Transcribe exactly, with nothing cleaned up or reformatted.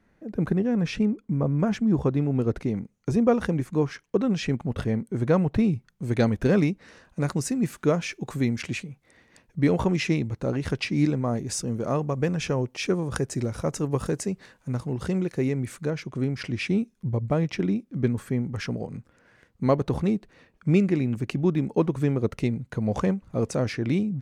אתם כנראה אנשים ממש מיוחדים ומרתקים. אז אם בא לכם לפגוש עוד אנשים כמותכם, וגם אותי, וגם את רלי, אנחנו עושים מפגש עוקבים שלישי. ביום חמישי, בתאריך התשיעי למאי עשרים וארבע, בין השעות שבע וחצי לאחת עשרה וחצי, אנחנו הולכים לקיים מפגש עוקבים שלישי בבית שלי בנופים בשומרון. מה בתוכנית? מינגלין וכיבוד עם עוד עוקבים מרתקים כמוכם, הרצאה שלי,